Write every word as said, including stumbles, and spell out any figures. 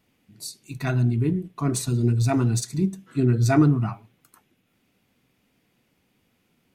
I cada nivell consta d'un examen escrit i un examen oral.